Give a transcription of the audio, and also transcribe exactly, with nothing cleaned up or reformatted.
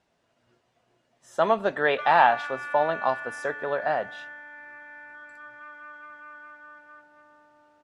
Some of the grey ash was falling off the circular edge.